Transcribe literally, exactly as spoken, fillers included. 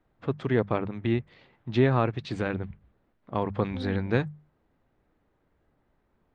tur yapardım. Bir C harfi çizerdim Avrupa'nın Hmm. üzerinde.